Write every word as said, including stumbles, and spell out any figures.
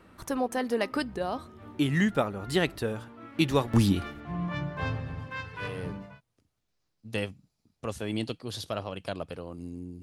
départementale de la Côte d'Or, élu par leur directeur, Édouard Bouillet. Eh, de procedimiento que usas para fabricarla, pero